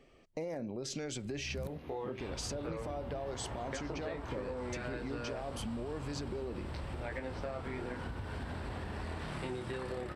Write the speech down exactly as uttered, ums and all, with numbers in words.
And listeners of this show will get a seventy-five dollars sponsored job credit to get your jobs more visibility. Not gonna stop either. Any deal